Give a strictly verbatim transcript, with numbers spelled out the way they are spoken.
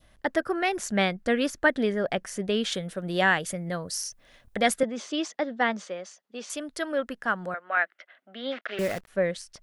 At the commencement, there is but little exudation from the eyes and nose, but as the disease advances, this symptom will become more marked, being clear at first,